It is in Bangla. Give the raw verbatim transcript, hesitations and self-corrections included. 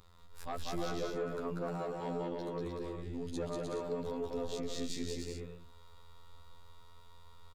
ফার্সিয়ান কামনা অমত নূরজাহান ক্ষমতা শীর্ষে ছিলেন।